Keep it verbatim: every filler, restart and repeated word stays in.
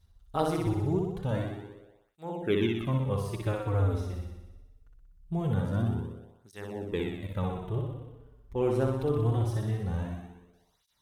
আজি বহুত ঠাইত মোৰ ক্ৰেডিটখন অস্বীকাৰ কৰা হৈছে। মই নাজানো যে মোৰ বেংক একাউণ্টত পৰ্যাপ্ত ধন আছেনে নাই।